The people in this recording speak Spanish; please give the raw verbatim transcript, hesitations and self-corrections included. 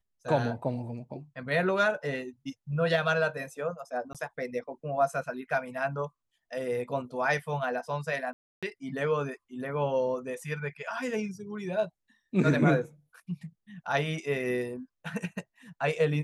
O sea, ¿Cómo, cómo, cómo, cómo? en primer lugar, eh, di- no llamar la atención, o sea, no seas pendejo, ¿cómo vas a salir caminando eh, con tu iPhone a las once de la noche y luego, de- y luego decir de que, ay, la inseguridad? No te pases. Ahí, eh, ahí el,